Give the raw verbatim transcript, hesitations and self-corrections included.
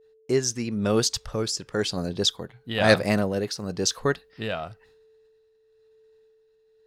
is the most posted person on the Discord. Yeah. I have analytics on the Discord. Yeah.